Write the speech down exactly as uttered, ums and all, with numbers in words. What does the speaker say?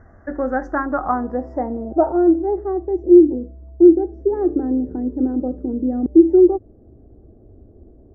گذاشتند و آندره شنید و آندره حرفش این بود: اونجا چی از من میخواین که من با تون بیام؟ ایشون گفت